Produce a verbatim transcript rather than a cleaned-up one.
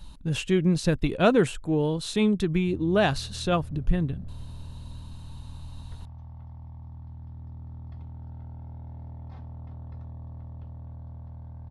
The students at the other school seemed to be less self-dependent.